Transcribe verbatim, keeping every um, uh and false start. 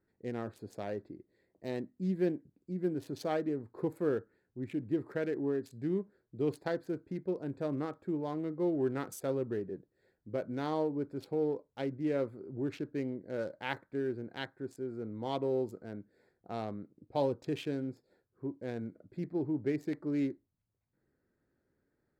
in our society. And even even the society of kufr, we should give credit where it's due. Those types of people, until not too long ago, were not celebrated. But now with this whole idea of worshipping uh, actors and actresses and models and um, politicians who and people who basically